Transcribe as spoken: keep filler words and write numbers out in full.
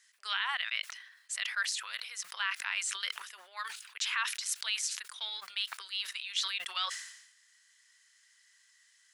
"Glad of it," said Hurstwood, his black eyes lit with a warmth which half displaced the cold make-believe that usually dwelt.